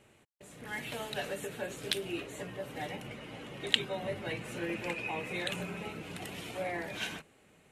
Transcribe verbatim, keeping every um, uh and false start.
This commercial that was supposed to be sympathetic to people with like cerebral palsy or something, where